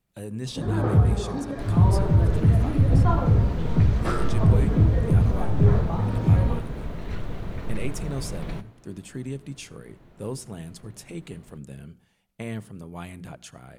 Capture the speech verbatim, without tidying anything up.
And this should not be nations of the council of three fires. Ojibwe, the Arawak, and the Potawatomi. In eighteen oh seven, through the Treaty of Detroit, those lands were taken from them and from the Wyandot tribe.